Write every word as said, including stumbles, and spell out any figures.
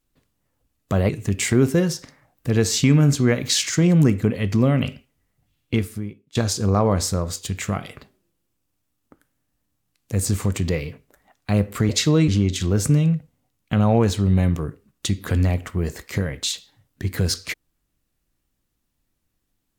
But I, the truth is that as humans, we are extremely good at learning if we just allow ourselves to try it. That's it for today. I appreciate you listening, and always remember to connect with courage, because